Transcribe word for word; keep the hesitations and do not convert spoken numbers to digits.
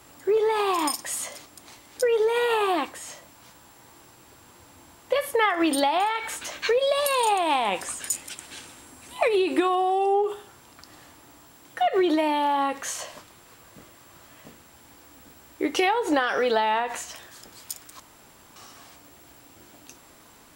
Relax. Relax. That's not relaxed. Relax. There you go. Good, relax. Your tail's not relaxed.